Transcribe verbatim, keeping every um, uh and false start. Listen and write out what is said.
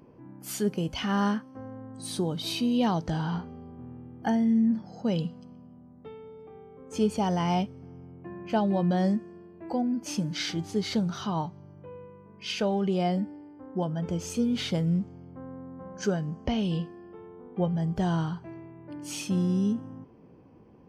赐给他所需要的恩惠。接下来，让我们恭请十字圣号，收敛我们的心神，准备我们的祈